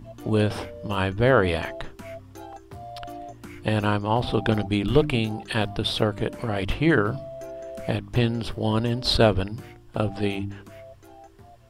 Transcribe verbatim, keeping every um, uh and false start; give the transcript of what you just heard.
with my Variac. And I'm also going to be looking at the circuit right here at pins one and seven of the